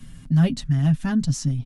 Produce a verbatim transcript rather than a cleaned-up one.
Nightmare Fantasy.